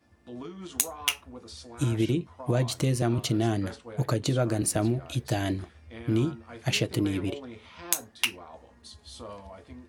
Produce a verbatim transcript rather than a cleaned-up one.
ibiri wagitezamu kinana ukagibaganisamu itanu ni ashatu n'ibiri.